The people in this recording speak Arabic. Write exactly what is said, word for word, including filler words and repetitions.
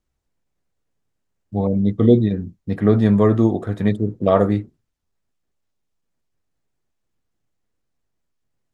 ونيكولوديان نيكولوديان برضو، وكارتون نتورك بالعربي.